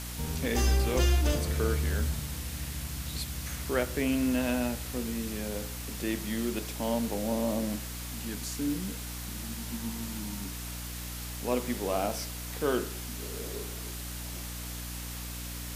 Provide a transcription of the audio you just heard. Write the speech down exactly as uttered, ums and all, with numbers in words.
Okay, what's up? It's Kurt here. Just prepping uh, for the, uh, the debut of the Tom DeLonge Gibson. Ooh. A lot of people ask, Kurt, uh,